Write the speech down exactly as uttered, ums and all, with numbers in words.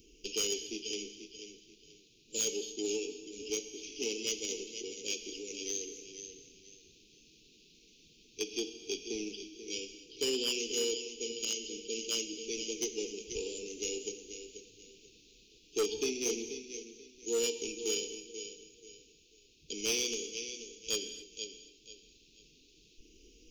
as I was teaching Bible school in Justice School, my Bible school, classes one year, and it just, it seems, you know, so long ago sometimes, and sometimes it seems like it wasn't so long ago, but so seeing him grow up into a man of, of